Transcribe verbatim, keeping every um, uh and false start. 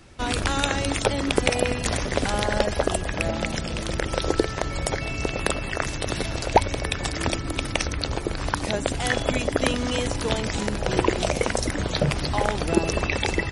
My eyes and take a deep breath. Cause everything is going to be alright.